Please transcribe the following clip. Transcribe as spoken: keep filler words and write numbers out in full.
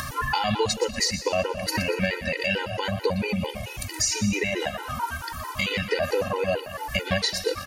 Ambos participaron posteriormente en la pantomima Cinderella en el Teatro Royal en Manchester.